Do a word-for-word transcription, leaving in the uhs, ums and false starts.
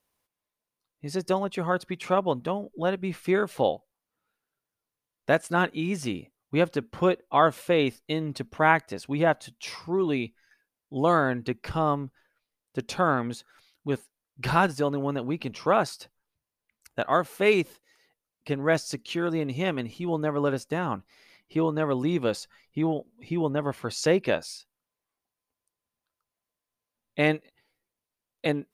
He says, don't let your hearts be troubled. Don't let it be fearful. That's not easy. We have to put our faith into practice. We have to truly learn to come to terms with God's the only one that we can trust, that our faith can rest securely in him, and he will never let us down. He will never leave us. He will, he will never forsake us. And, and